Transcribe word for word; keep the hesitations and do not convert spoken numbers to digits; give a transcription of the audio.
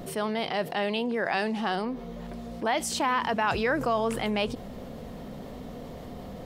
fulfillment of owning your own home. Let's chat about your goals and making